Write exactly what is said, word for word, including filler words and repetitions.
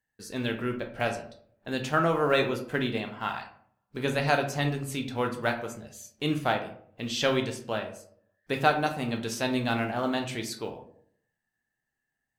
in their group at present, and the turnover rate was pretty damn high, because they had a tendency towards recklessness, infighting, and showy displays. They thought nothing of descending on an elementary school.